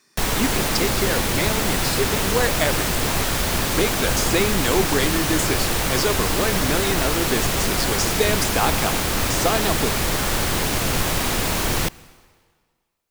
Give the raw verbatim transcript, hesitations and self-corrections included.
You can take care of mailing and shipping wherever you are. Make the same no-brainer decision as over one million other businesses with Stamps dot com. Sign up with